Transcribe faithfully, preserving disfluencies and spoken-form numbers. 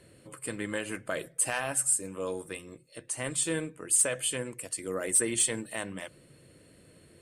can be measured by tasks involving attention, perception, categorization, and memory.